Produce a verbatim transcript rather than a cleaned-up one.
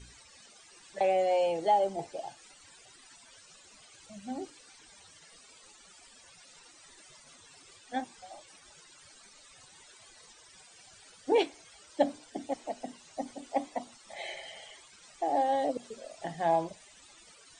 la de, la de búsqueda. Uh-huh. Ah. Ay, ajá.